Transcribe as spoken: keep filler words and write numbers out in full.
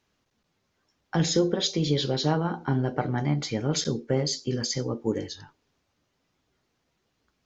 El seu prestigi es basava en la permanència del seu pes i la seua puresa.